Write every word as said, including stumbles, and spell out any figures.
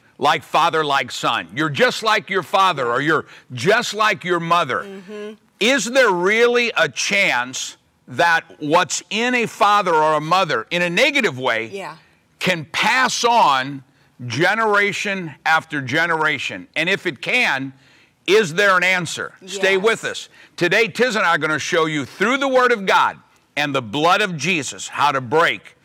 like father, like son. You're just like your father, or you're just like your mother. Mm-hmm. Is there really a chance that what's in a father or a mother, in a negative way, yeah. can pass on generation after generation? And if it can, is there an answer? Yes. Stay with us. Today, Tiz and I are going to show you through the Word of God and the blood of Jesus how to break